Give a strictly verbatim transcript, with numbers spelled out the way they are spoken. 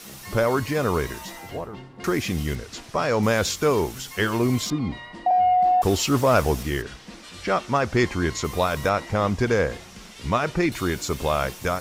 power generators, water filtration units, biomass stoves, heirloom seed, local survival gear. Shop my patriot supply dot com today. my patriot supply dot com